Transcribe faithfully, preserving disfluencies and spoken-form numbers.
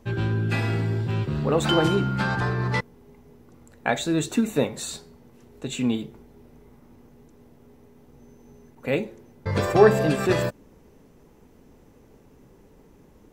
What else do I need? Actually, there's two things that you need. Okay? The fourth and fifth